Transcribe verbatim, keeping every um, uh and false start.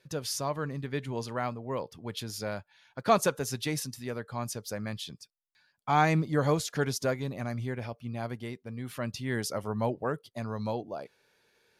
of sovereign individuals around the world, which is uh, a concept that's adjacent to the other concepts I mentioned. I'm your host, Curtis Duggan, and I'm here to help you navigate the new frontiers of remote work and remote life.